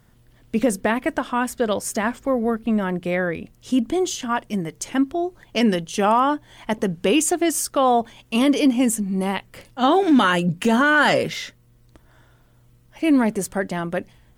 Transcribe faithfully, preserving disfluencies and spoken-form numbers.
Because back at the hospital, staff were working on Gary. He'd been shot in the temple, in the jaw, at the base of his skull, and in his neck. Oh, my gosh. I didn't write this part down, but